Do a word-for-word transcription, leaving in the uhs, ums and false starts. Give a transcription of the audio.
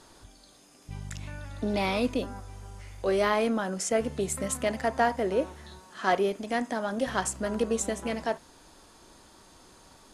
නෑ ඉතින්. ඔයා ඒ මනුස්සයාගේ බිස්නස් ගැන කතා කළේ හරියට නිකන් තමන්ගේ හස්බන්ඩ්ගේ බිස්නස් ගැන කතා